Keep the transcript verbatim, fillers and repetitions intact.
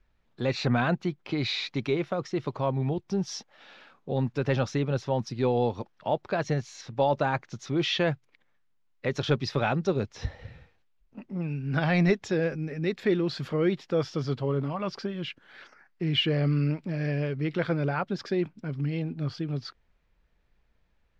Letzten Montag war die G V von K M U Muttens und das hast du nach siebenundzwanzig Jahren abgegeben. Es sind jetzt ein paar Tage dazwischen. Hat sich schon etwas verändert? Nein, nicht, äh, nicht viel, außer Freude, dass das ein toller Anlass war. Es war ähm, äh, wirklich ein Erlebnis gewesen. Für mich nach siebenundzwanzig